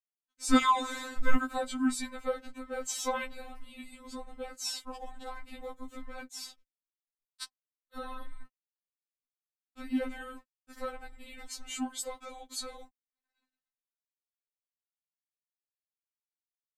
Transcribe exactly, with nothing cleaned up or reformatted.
So, bit of a controversy in the fact that the Mets signed him. He, he was on the Mets for a long time, came up with the Mets. Um, but yeah, they're, they're kind of in need of some shortstop help, so